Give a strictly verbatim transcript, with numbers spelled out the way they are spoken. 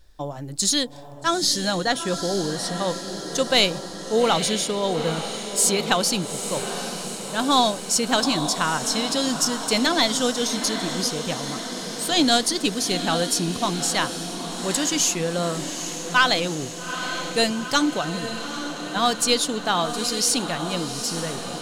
好玩的。只是当时呢，我在学火舞的时候，就被火舞老师说我的协调性不够，然后协调性很差啦，其实就是肢，简单来说就是肢体不协调嘛。所以呢，肢体不协调的情况下，我就去学了芭蕾舞跟钢管舞，然后接触到就是性感艳舞之类的。